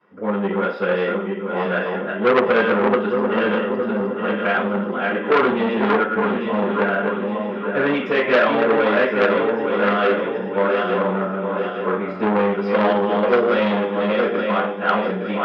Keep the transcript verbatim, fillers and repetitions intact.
born in the U S A, and a little bit of autism and battling recording engineer, recording engineer, and then you take that all the way to Barcelona, where he's doing the song, the whole band, playing at five thousand people.